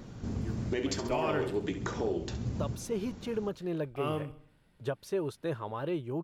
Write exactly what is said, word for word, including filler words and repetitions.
Maybe tomorrow it will be cold. तब से ही चिढ़ मचने लग गई है जब से उसने हमारे योग